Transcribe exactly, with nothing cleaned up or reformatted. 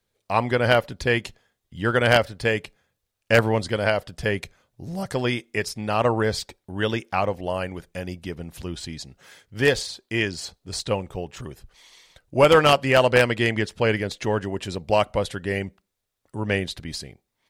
I'm going to have to take, you're going to have to take, everyone's going to have to take. Luckily, it's not a risk really out of line with any given flu season. This is the stone cold truth. Whether or not the Alabama game gets played against Georgia, which is a blockbuster game, remains to be seen.